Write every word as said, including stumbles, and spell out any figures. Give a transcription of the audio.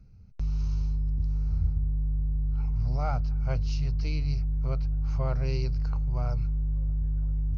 влад а четыре от форейн ван.